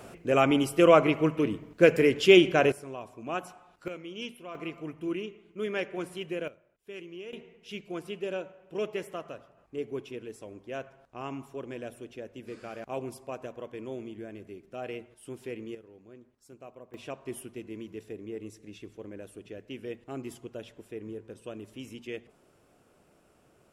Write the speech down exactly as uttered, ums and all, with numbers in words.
de la Ministerul Agriculturii către cei care sunt la afumați că Ministrul Agriculturii nu-i mai consideră fermieri și îi consideră protestatari. Negocierile s-au încheiat, am formele asociative care au în spate aproape nouă milioane de hectare, sunt fermieri români, sunt aproape șapte sute de mii de fermieri înscriși în formele asociative, am discutat și cu fermieri persoane fizice.